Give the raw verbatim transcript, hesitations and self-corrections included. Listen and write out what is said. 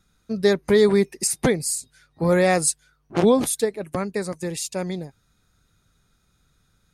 hunt their prey with sprints, whereas wolves take advantage of their stamina.